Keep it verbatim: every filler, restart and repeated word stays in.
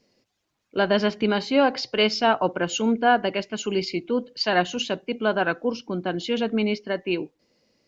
La desestimació expressa o presumpta d'aquesta sol·licitud serà susceptible de recurs contenciós administratiu.